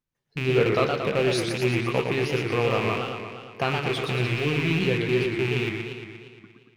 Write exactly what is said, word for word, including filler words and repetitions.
Libertad para distribuir copias del programa, tantos quienes vulgui y a qui es vulgui.